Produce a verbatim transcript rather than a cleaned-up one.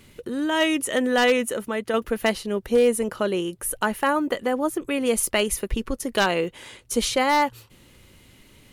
loads and loads of my dog professional peers and colleagues, I found that there wasn't really a space for people to go to share